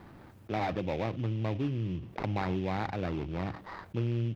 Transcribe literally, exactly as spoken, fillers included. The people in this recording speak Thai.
เราอาจจะบอกว่ามึงมาวิ่งทำไมวะอะไรอย่างเงี้ยมึง